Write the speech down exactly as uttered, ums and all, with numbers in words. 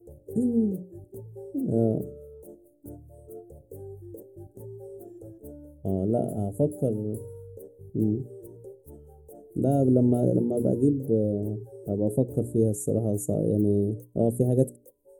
آه. اه لا هفكر. مم. لا لما لما ابقى اجيب آه، هبقى افكر فيها الصراحة صع- يعني اه في حاجات